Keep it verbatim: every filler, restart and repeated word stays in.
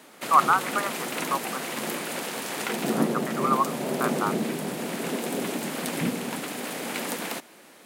ก่อนหน้านี้ก็ยังเห็นตัวปกติใครจะไปรู้แล้วว่าแตกต่าง